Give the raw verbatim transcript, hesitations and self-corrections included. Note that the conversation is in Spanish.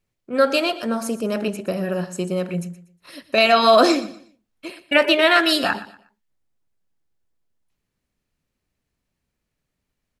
No tiene, no, sí tiene príncipe, es verdad, sí tiene príncipe. Pero, pero tiene una amiga.